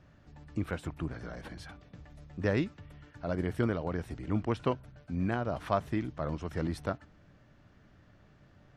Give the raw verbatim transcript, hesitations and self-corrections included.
infraestructuras de la defensa. De ahí a la dirección de la Guardia Civil, un puesto nada fácil para un socialista